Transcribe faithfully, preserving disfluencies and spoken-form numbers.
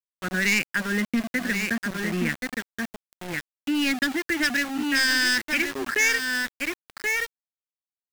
cuando eres adolescente preguntas tonterías. Y entonces empecé a preguntar, ¿eres mujer? ¿Eres mujer?